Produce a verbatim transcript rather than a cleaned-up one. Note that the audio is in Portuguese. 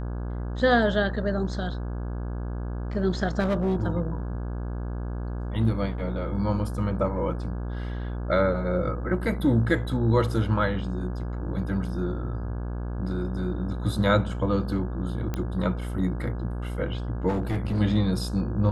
Já, já acabei de almoçar. Acabei de almoçar, estava bom, estava bom. Ainda bem, olha, o meu almoço também estava ótimo. Ah, olha, o que é que tu, o que é que tu gostas mais de, tipo, em termos de, de, de- de cozinhados? Qual é o teu, cozi- o teu cozinhado preferido? O que é que tu preferes? Tipo, ou o que é que imaginas se não